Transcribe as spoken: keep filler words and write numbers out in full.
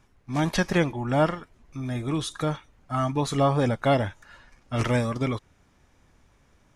Mancha triangular negruzca a ambos lados de la cara, alrededor de los ojos.